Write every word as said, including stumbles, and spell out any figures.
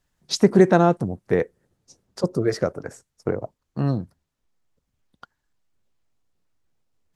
してくれたなと思って、ちょっと嬉しかったです。それは。うん。